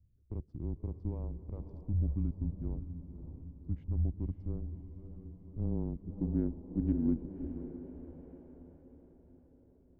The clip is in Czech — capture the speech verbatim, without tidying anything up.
Pracu, pracová práce s tou mobilitou těla, což na motorce uh, je hodně důležité.